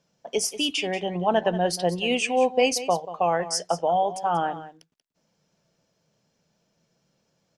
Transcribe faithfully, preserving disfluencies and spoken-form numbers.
is featured in one of the most unusual baseball cards of all time.